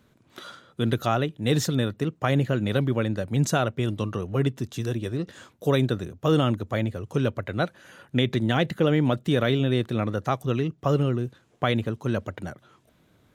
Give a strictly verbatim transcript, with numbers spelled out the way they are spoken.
இன்று காலை நெரிசல் நேரத்தில் பயணிகள் நிரம்பி வழிந்த மின்சார பேருந்தொன்று வெடித்து சிதறியதில் குறைந்தது பதினான்கு பயணிகள் கொல்லப்பட்டனர். நேற்று ஞாயிற்றுக்கிழமை மத்திய ரயில் நிலையத்தில் நடந்த தாக்குதலில் பதினேழு பயணிகள் கொல்லப்பட்டனர்.